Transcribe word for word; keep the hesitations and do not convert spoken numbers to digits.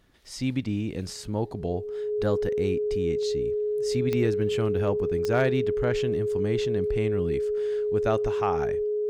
C B D, and smokable delta eight T H C. C B D has been shown to help with anxiety, depression, inflammation, and pain relief without the high.